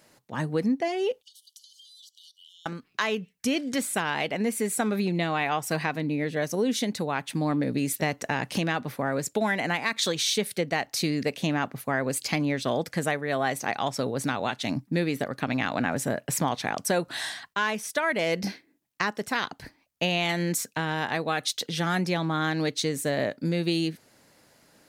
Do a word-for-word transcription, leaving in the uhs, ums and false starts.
why wouldn't they? Um, I did decide, and this is, some of you know, I also have a New Year's resolution to watch more movies that uh, came out before I was born. And I actually shifted that to that came out before I was ten years old, because I realized I also was not watching movies that were coming out when I was a, a small child. So I started at the top, and uh, I watched Jeanne Dielman, which is a movie